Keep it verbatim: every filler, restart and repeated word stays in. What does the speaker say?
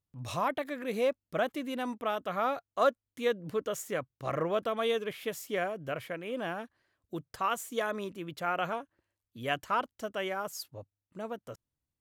भाटकगृहे प्रतिदिनं प्रातः अत्यद्भुतस्य पर्वतमयदृश्यस्य दर्शनेन उत्थास्यामीति विचारः यथार्थतया स्वप्नवत् अस्ति।